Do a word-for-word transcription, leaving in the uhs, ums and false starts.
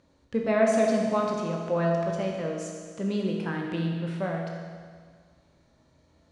Prepare a certain quantity of boiled potatoes, the mealy kind being preferred.